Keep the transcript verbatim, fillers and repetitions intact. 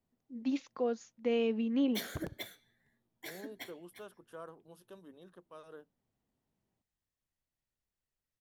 discos de vinil. Mm, ¿te gusta escuchar música en vinil? Qué padre.